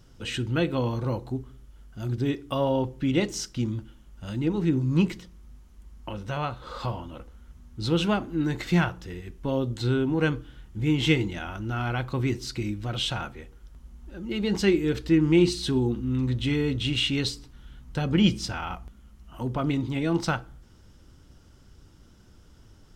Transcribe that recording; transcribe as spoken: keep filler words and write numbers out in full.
siódmego roku, gdy o Pileckim nie mówił nikt, oddała honor. Złożyła kwiaty pod murem więzienia na Rakowieckiej w Warszawie. Mniej więcej w tym miejscu, gdzie dziś jest tablica upamiętniająca